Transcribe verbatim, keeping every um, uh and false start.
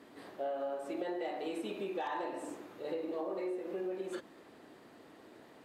uh, cement and A C P panels. Uh, nowadays everybody is